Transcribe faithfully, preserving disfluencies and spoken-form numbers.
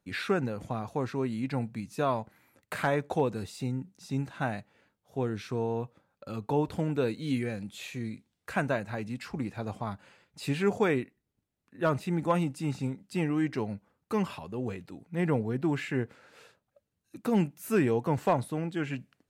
顺的话，或者说以一种比较开阔的心心态，或者说呃沟通的意愿去看待它以及处理它的话，其实会让亲密关系进行进入一种更好的维度，那种维度是更自由更放松，就是